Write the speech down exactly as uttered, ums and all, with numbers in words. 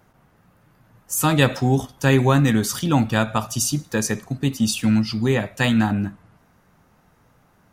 Singapour, Taïwan et le Sri Lanka participent à cette compétition jouée à Tainan.